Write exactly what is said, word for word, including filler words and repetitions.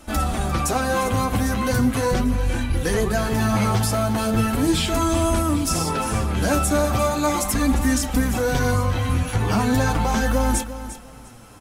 Tired of the blame game. Lay down your arms and ammunitions. Let everlasting peace prevail, and let bygones